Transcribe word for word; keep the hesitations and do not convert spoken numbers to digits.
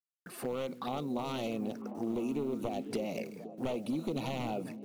for it online later that day. Like, you can have